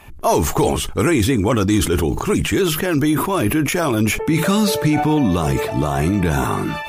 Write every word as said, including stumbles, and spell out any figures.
Of course, raising one of these little creatures can be quite a challenge because people like lying down.